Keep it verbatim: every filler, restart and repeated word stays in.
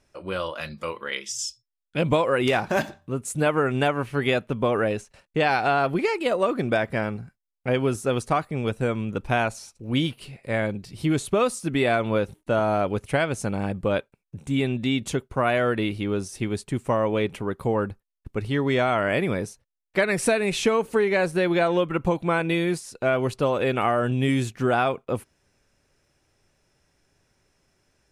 Will, and boat race. And boat race, yeah. Let's never, never forget the boat race. Yeah, uh, we gotta get Logan back on. I was, I was talking with him the past week, and he was supposed to be on with, uh, with Travis and I, but D and D took priority. He was, he was too far away to record. But here we are. Anyways, got an exciting show for you guys today. We got a little bit of Pokemon news. Uh, we're still in our news drought of